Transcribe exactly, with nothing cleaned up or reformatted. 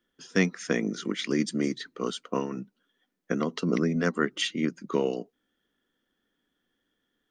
think things, which leads me to postpone and ultimately never achieve the goal.